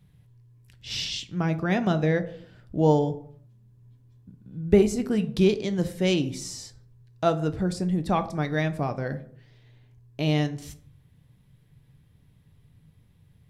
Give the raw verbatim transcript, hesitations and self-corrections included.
sh- my grandmother will basically get in the face of the person who talked to my grandfather and